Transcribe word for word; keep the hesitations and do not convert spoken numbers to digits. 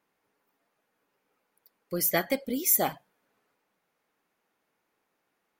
pues date prisa.